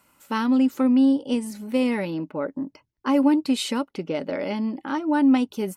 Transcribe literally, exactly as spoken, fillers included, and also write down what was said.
Family for me is very important. I want to shop together and I want my kids